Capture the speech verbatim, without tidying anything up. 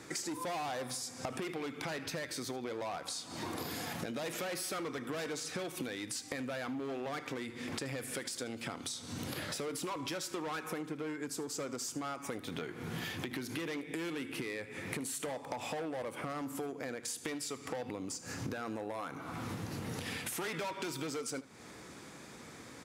sixty-fives are people who paid taxes all their lives, and they face some of the greatest health needs, and they are more likely to have fixed incomes. So it's not just the right thing to do, it's also the smart thing to do, because getting early care can stop a whole lot of harmful and expensive problems down the line. Free doctors' visits and